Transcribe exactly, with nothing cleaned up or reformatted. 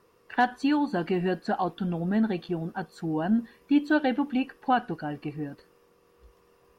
Graciosa gehört zur autonomen Region Azoren, die zur Republik Portugal gehört.